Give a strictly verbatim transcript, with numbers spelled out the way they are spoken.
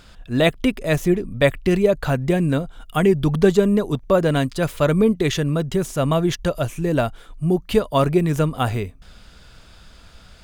Lactic acid bacteria खाद्यान्न आणि दुग्धजन्य उत्पादनांच्या फर्मेंटेशनमध्ये समाविष्ट असलेला मुख्य ऑर्गेनिझम आहे.